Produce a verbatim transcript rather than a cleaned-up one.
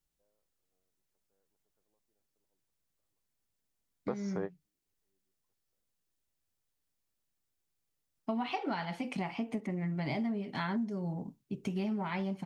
بس هي. امم. هو حلو على فكرة حتة ان البني ادم يبقى عنده اتجاه معين في